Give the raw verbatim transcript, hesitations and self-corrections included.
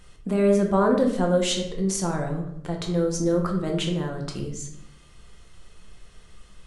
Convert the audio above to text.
There is a bond of fellowship in sorrow that knows no conventionalities.